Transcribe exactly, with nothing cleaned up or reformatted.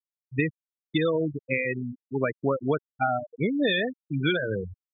this skilled and like what what uh என்ன இதுல